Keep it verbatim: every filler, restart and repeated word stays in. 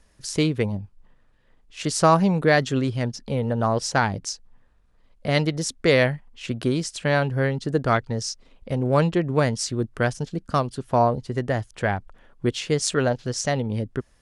saving him. She saw him gradually hemmed in on all sides, and in despair she gazed round her into the darkness and wondered whence he would presently come to fall into the death trap which his relentless enemy had prepared.